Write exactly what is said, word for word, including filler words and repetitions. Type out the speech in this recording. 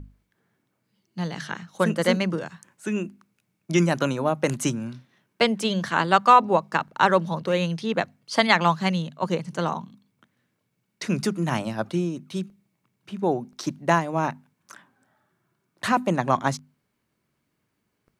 นั่นแหละค่ะคนจะได้ไม่เบื่อซึ่งยืนยันตรงนี้ว่าเป็นจริงเป็นจริงค่ะแล้วก็บวกกับอารมณ์ของตัวเองที่แบบฉันอยากลองแค่นี้โอเคฉันจะลองถึงจุดไหนครับที่ที่พี่โบคิดได้ว่าถ้าเป็นนักร้องอาชีพ